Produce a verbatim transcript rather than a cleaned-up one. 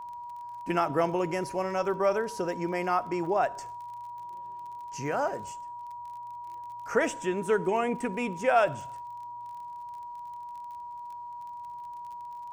Do not grumble against one another, brothers, so that you may not be what? Judged. Christians are going to be judged.